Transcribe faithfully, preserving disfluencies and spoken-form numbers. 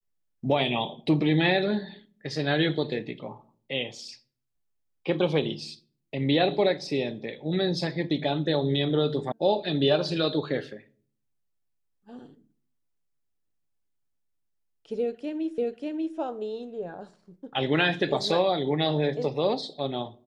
Bueno, tu primer escenario hipotético es, ¿qué preferís? ¿Enviar por accidente un mensaje picante a un miembro de tu familia o enviárselo a tu jefe? Ah, Creo que mi, creo que mi familia ¿Alguna vez te es más, pasó alguno de estos es, dos o no?